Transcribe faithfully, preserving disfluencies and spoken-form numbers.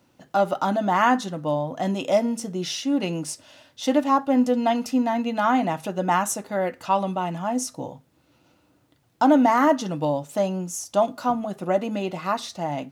of unimaginable, and the end to these shootings should have happened in nineteen ninety-nine after the massacre at Columbine High School. Unimaginable things don't come with ready-made hashtags